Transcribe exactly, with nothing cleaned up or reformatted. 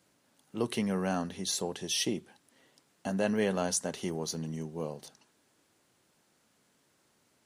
Looking around, he sought his sheep, and then realized that he was in a new world.